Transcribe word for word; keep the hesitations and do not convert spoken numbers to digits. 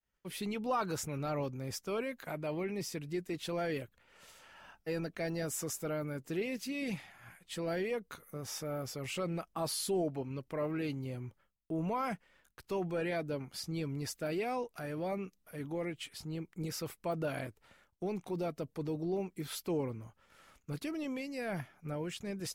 Вообще не благостна народный историк, а довольно сердитый человек. И, наконец, со стороны третьей, человек с совершенно особым направлением ума, кто бы рядом с ним не стоял, а Иван Егорыч с ним не совпадает. Он куда-то под углом и в сторону. Но, тем не менее, научные достижения